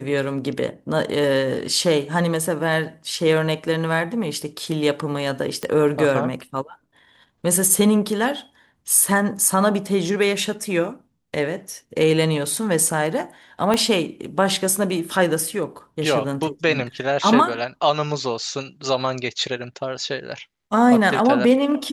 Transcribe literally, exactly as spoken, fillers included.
seviyorum gibi. Na- e, şey hani mesela ver, şey örneklerini verdim ya işte kil yapımı ya da işte örgü Aha. örmek falan. Mesela seninkiler sen sana bir tecrübe yaşatıyor. Evet, eğleniyorsun vesaire. Ama şey başkasına bir faydası yok Yok, yaşadığın bu tecrübenin. benimkiler şey böyle Ama hani anımız olsun, zaman geçirelim tarzı şeyler. aynen ama Aktiviteler. benimki